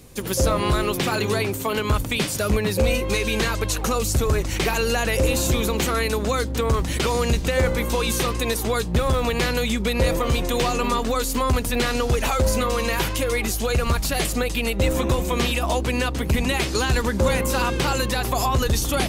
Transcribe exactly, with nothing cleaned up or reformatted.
For something I know's probably right in front of my feet. Stubborn as me, maybe not, but you're close to it. Got a lot of issues, I'm trying to work through them. Going to therapy for you something that's worth doing. When I know you've been there for me through all of my worst moments, and I know it hurts knowing that I carry this weight on my chest, making it difficult for me to open up and connect. A lot of regrets, I apologize for all of the stress.